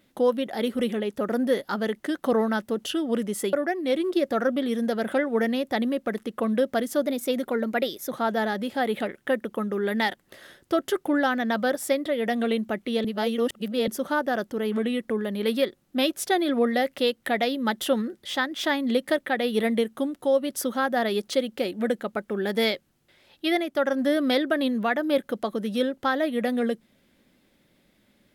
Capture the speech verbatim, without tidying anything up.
Covid அறிகுறிகளை தொடர்ந்து அவருக்கு கொரோனா தொற்று உறுதி செய்யப்பட்டதுடன் நெருங்கிய தொடர்பில் இருந்தவர்கள் உடனே தனிமைப்படுத்திக் கொண்டு பரிசோதனை செய்து கொள்ளும்படி சுகாதார அதிகாரிகள் கேட்டுக் கொண்டுள்ளனர். தொற்றுக்குள்ளான நபர் சென்ற இடங்களின் பட்டியல் சுகாதாரத்துறை வெளியிட்டுள்ள நிலையில் மெய்ட்ஸ்டனில் உள்ள கேக் கடை மற்றும் சன்ஷைன் லிக்கர் கடை இரண்டிற்கும் கோவிட் சுகாதார எச்சரிக்கை விடுக்கப்பட்டுள்ளது. இதனைத் தொடர்ந்து மெல்பர்னின் வடமேற்கு பகுதியில் பல இடங்களுக்கு